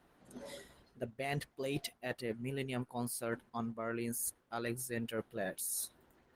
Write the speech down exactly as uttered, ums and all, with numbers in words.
The band played at a Millennium concert on Berlin's Alexanderplatz.